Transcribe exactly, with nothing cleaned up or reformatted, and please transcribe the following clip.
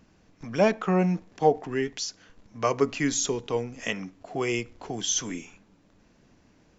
Blackcurrant Pork Ribs, Barbecue Sotong and Kueh Kosui